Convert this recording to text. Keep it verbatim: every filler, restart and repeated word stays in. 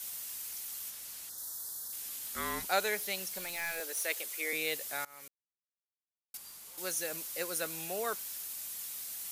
Um, other things coming out of the second period, um, it was a, it was a more